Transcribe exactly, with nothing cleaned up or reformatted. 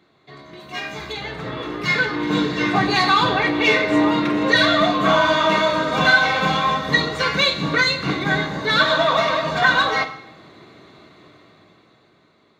Forget all our cares, so don't go, things will be great when you're down.